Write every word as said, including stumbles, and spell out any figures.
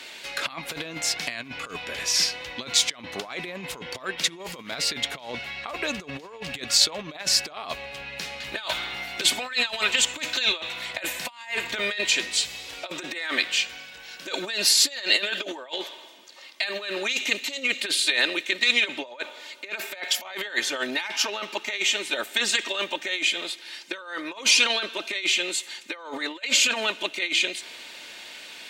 confidence, and purpose. Let's jump right in for part two of a message called, How Did the World Get So Messed Up? Now, this morning I want to just quickly look at five dimensions of the damage. That when sin entered the world, and when we continue to sin, we continue to blow it, it affects five areas. There are natural implications, there are physical implications, there are emotional implications, there are relational implications.